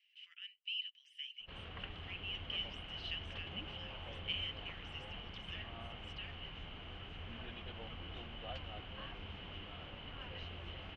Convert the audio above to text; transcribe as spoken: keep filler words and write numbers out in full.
For unbeatable savings, premium gifts to show-stopping flavors, and irresistible desserts, start with.